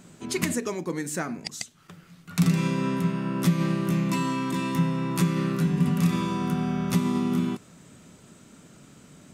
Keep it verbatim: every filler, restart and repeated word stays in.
Y chéquense cómo comenzamos.